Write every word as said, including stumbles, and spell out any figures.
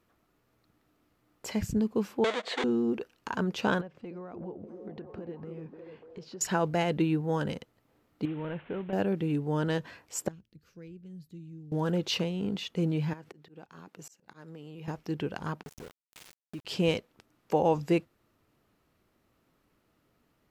Technical fortitude, I'm trying to figure out what word to put in there. It's just how bad do you want it? Do you want to feel better? Do you want to stop the cravings? Do you want to change? Then you have to do the opposite. I mean, you have to do the opposite. You can't fall victim